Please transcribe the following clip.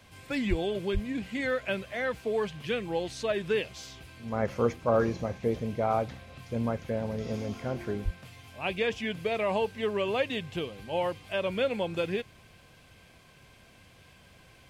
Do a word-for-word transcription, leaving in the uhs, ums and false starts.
feel when you hear an Air Force general say this? My first priority is my faith in God, then my family, and then country. I guess you'd better hope you're related to him, or at a minimum that his